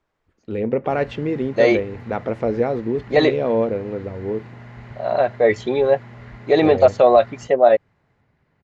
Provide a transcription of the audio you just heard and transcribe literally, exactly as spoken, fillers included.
Lembra Paraty-Mirim Daí, também. Dá pra fazer as duas por ali... meia hora, uma da outra. Ah, pertinho, né? E alimentação é. lá, o que, que você vai?